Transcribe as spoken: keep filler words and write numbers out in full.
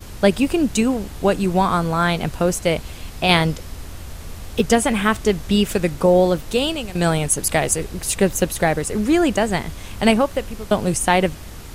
Like, you can do what you want online and post it, and it doesn't have to be for the goal of gaining a million subscribers. Subscribers. It really doesn't. And I hope that people don't lose sight of